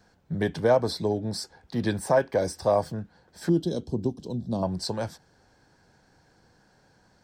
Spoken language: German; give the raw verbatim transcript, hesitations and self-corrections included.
Mit Werbeslogans, die den Zeitgeist trafen, führte er Produkt und Namen zum Erfolg.